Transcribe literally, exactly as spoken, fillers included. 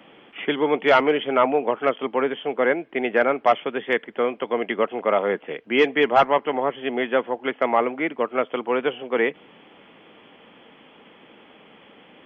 শিল্পমন্ত্রী আমির হোসেন আমু ঘটনাস্থল পরিদর্শন করেন। তিনি জানান পাঁচ সদস্যের একটি তদন্ত কমিটি গঠন করা হয়েছে। বিএনপির ভারপ্রাপ্ত মহাসচিব মির্জা ফখরুল ইসলাম আলমগীর ঘটনাস্থল পরিদর্শন করে